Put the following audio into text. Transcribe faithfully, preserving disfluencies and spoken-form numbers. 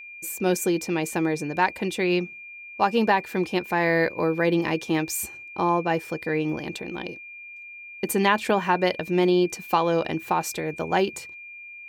mostly to my summers in the backcountry, walking back from campfire, or writing iCamps, all by flickering lantern light. It's a natural habit of many to follow and foster the light,